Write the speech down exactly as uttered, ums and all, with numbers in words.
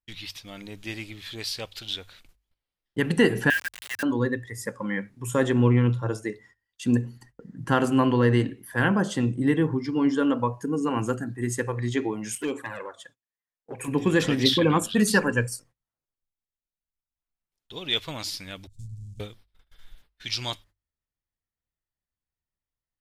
Büyük ihtimalle deli gibi pres yaptıracak. Ya bir de Fenerbahçe'den dolayı da pres yapamıyor. Bu sadece Mourinho'nun tarzı değil. Şimdi tarzından dolayı değil. Fenerbahçe'nin ileri hücum oyuncularına baktığımız zaman zaten pres yapabilecek oyuncusu da yok Fenerbahçe. otuz dokuz yaşında Dzeko'yla nasıl pres yapacaksın? Doğru, yapamazsın ya. Bu hücum hat